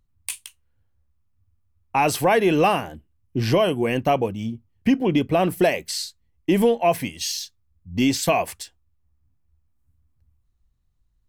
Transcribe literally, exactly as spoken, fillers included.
As Friday land, joy go enter body. People dey plan flex. Even office dey soft.